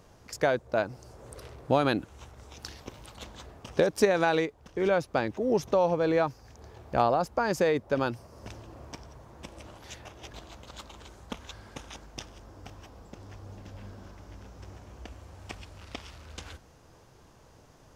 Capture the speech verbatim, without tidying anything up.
käyttäen. Voi mennä. Tötsien väli ylöspäin kuusi tohvelia ja alaspäin seitsemän.